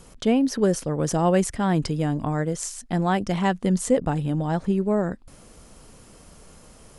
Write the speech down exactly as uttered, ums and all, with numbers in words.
James Whistler was always kind to young artists and liked to have them sit by him while he worked.